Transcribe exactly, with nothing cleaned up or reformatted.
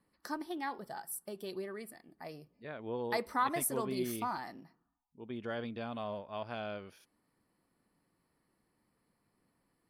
come hang out with us at Gateway to Reason. I yeah, well, I promise I it'll we'll be, be fun. We'll be driving down. I'll I'll have